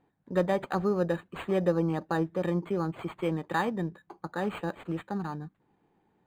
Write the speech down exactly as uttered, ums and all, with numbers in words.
Гадать о выводах исследования по альтернативам в системе Trident пока еще слишком рано.